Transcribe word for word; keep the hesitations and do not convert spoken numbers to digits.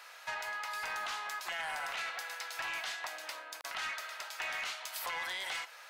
Now, fold it in.